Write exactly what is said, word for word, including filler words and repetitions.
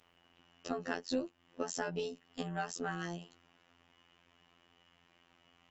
tonkatsu, wasabi, and ras malai.